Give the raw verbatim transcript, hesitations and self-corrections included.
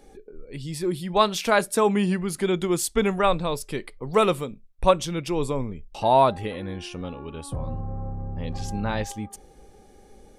he he once tried to tell me he was gonna do a spinning roundhouse kick. Irrelevant. Punch in the jaws only. Hard hitting instrumental with this one. And just nicely.